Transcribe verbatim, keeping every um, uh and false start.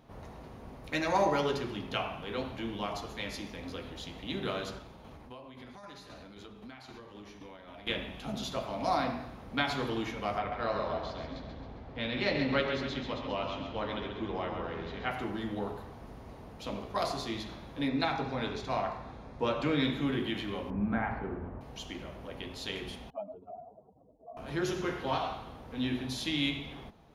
And they're all relatively dumb. They don't do lots of fancy things like your C P U does, but we can harness that, and there's a massive revolution going on. Again, tons of stuff online, massive revolution about how to parallelize things. And again, you can write these in C plus plus, you plug into the CUDA libraries, you have to rework some of the processes. And again, not the point of this talk, but doing it in CUDA gives you a massive speed up, like it saves tons of time. Uh, here's a quick plot, and you can see